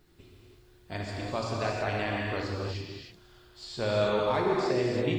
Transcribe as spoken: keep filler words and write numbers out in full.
And it's because of that dynamic resolution. So I would say many